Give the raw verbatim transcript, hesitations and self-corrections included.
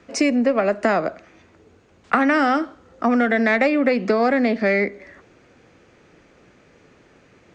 வச்சிருந்து வளர்த்தாவ. ஆனால் அவனோட நடையுடை தோரணைகள்,